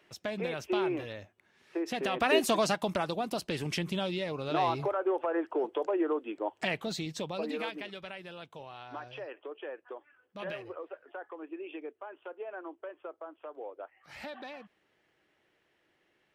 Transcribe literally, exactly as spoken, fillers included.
A spendere, sì, a spandere. Sì, Senta, sì, ma Parenzo sì, cosa ha comprato? Quanto ha speso? Un centinaio di euro da lei? No, ancora devo fare il conto, poi glielo dico. Eh, così, insomma, poi lo dica anche agli operai dell'Alcoa. Ma certo, certo. Va bene. Un, sa come si dice che panza piena non pensa a panza vuota. Eh beh...